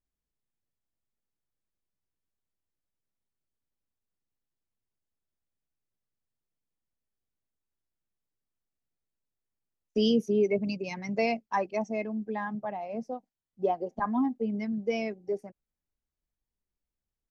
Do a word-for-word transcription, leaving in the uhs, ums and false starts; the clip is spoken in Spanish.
Sí, sí, definitivamente hay que hacer un plan para eso, ya que estamos en fin de, de, de